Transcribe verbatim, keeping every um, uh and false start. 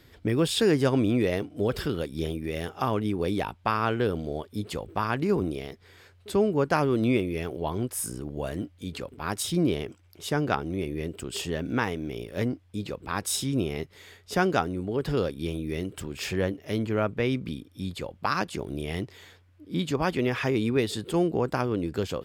美国社交名媛、模特演员奥利维亚·巴勒摩一九八六年，中国大陆女演员王子文一九八七年，香港女演员主持人麦美恩一九八七年，香港女模特演员主持人 Angelababy 一九八九年，一九八九年还有一位是中国大陆女歌手